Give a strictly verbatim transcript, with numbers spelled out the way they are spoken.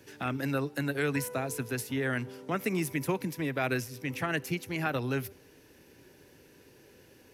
um, in the in the early starts of this year. And one thing he's been talking to me about is he's been trying to teach me how to live